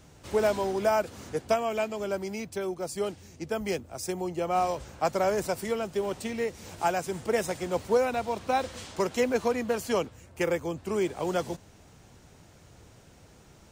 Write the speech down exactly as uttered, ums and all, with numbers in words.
Escuela modular, estamos hablando con la ministra de Educación y también hacemos un llamado a través de Desafío Lancemos Chile a las empresas que nos puedan aportar, porque es mejor inversión que reconstruir a una comunidad.